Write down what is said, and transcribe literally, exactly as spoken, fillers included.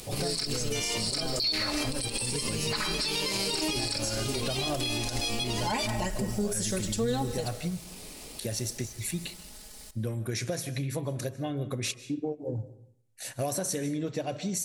En fait, euh, c'est voilà, notamment avec les thérapie qui est assez spécifique. Donc, je ne sais pas ce qu'ils font comme traitement, comme chimio. Alors ça, c'est l'immunothérapie.